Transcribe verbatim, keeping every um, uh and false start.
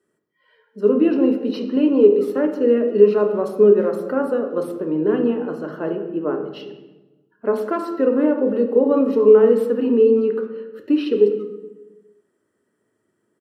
Зарубежные впечатления писателя лежат в основе рассказа «Воспоминания о Захаре Ивановиче». Рассказ впервые опубликован в журнале «Современник» в тысяча восемьсот